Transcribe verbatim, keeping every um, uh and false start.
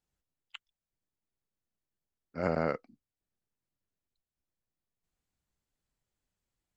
Äh,